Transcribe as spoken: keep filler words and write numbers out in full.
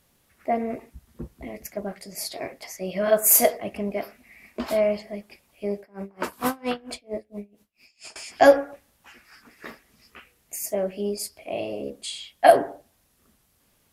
Then let's go back to the start to see who else I can get there. Like, who can I find? Who's my... Oh! So he's page... Oh!